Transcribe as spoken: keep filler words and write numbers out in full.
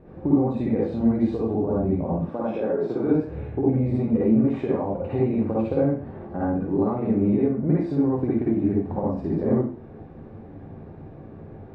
we want to get some really subtle blending on fresh air. So this, we'll be using a mixture of Acadian fresh air and Lamia medium, mixed in roughly fifty fifty quantities.